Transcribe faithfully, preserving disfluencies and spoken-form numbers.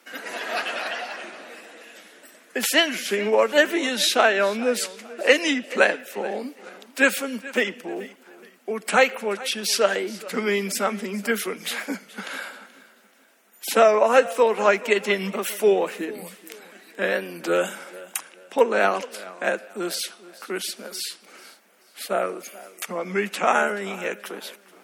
It's interesting, whatever you say on this, any platform, different people will take what you say to mean something different. So I thought I'd get in before him and uh, pull out at this Christmas. So I'm retiring at Christmas.